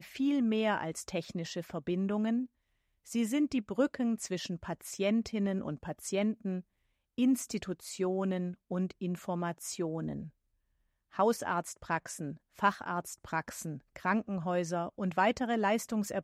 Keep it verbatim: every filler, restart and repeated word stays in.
viel mehr als technische Verbindungen, sie sind die Brücken zwischen Patientinnen und Patienten, Institutionen und Informationen. Hausarztpraxen, Facharztpraxen, Krankenhäuser und weitere Leistungserbringer